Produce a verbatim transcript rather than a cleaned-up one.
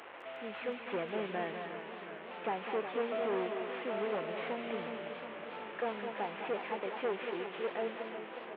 弟兄姐妹们，感谢天父赐予我们生命，更感谢他的救赎之恩。